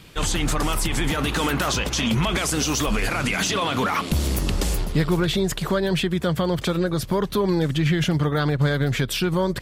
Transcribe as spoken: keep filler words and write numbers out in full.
Najnowsze informacje, wywiady i komentarze, czyli magazyn żużlowy Radia Zielona Góra. Jakub Lesiński, kłaniam się, witam fanów czarnego sportu. W dzisiejszym programie pojawią się trzy wątki.